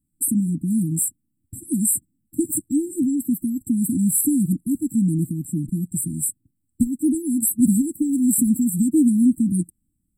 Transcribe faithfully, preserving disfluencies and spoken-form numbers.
Small brands, plus, Cook's only use the factors in safe and ethical manufacturing practices. Doctor Babs, with high-quality essentials ready for